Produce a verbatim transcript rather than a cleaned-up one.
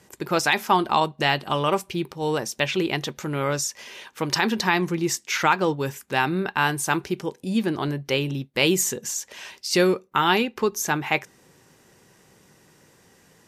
because I found out that a lot of people, especially entrepreneurs, from time to time really struggle with them, and some people even on a daily basis. So I put some hacks